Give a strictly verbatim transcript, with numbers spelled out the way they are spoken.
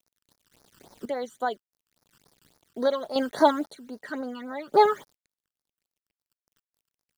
there's like little income to be coming in right now.